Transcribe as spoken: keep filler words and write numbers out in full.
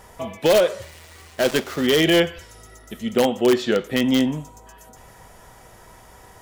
But as a creator, if you don't voice your opinion,